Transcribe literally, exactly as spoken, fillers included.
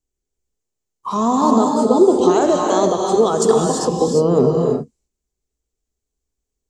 아, 나 그거 한번 봐야겠다. 나 그거 아직 안 봤었거든.